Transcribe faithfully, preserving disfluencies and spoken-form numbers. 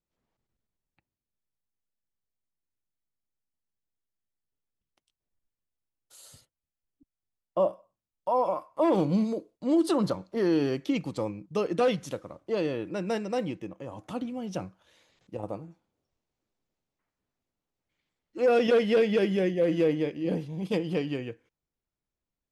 あ、あ、うん、も、もちろんじゃん。いやいやいや、ケイコちゃん、だ、第一だから。いやいや、な、な、何言ってんの？いや、当たり前じゃん。やだな。いやいやいやいやいやいやいやいやいやいやいやいやいやいや。